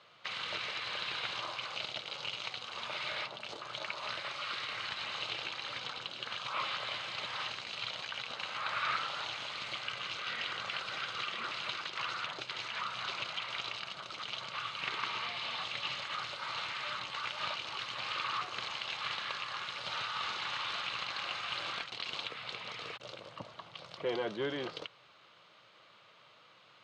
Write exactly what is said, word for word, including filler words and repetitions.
Okay, now Judy's